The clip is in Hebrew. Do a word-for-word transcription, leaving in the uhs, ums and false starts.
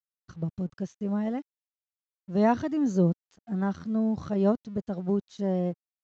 בפודקאסטים האלה. ויחד עם זאת, אנחנו חיות בתרבות